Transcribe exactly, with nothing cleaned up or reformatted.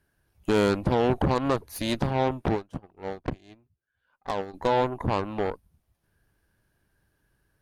羊肚菌栗子湯拌松露片，牛肝菌末